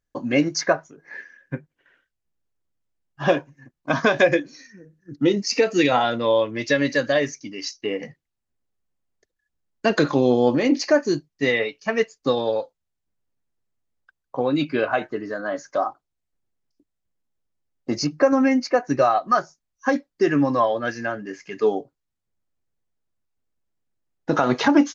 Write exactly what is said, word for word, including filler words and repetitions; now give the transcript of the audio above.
メンチカツ。はい。メンチカツが、あの、めちゃめちゃ大好きでして、なんかこう、メンチカツって、キャベツと、こう、お肉入ってるじゃないですか。で、実家のメンチカツが、まあ、入ってるものは同じなんですけど、なんかあの、キャベツ